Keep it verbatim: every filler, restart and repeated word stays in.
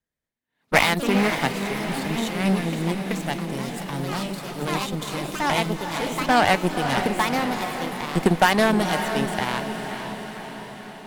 For answering your questions and sharing your unique perspectives on life, relationships, and just about everything else. You can find it on the Headspace app. You can find it on the Headspace app.